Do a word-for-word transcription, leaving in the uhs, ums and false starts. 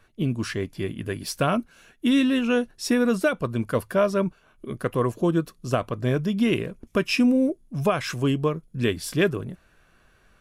Ингушетия и Дагестан, или же Северо-Западным Кавказом, который входит в Западная Адыгея. Почему ваш выбор для исследования?